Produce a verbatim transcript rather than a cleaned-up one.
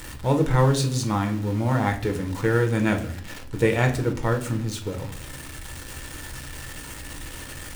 All the powers of his mind were more active and clearer than ever, but they acted apart from his will.